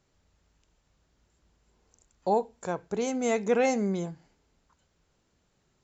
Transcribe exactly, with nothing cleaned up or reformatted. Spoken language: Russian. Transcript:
okko премия грэмми